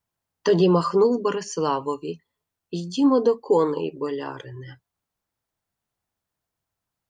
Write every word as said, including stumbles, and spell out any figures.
Тоді махнув Бориславові: «Йдімо до коней, болярине».